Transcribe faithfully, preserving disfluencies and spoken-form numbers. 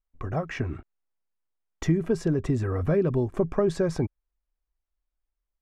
production. Two facilities are available for process and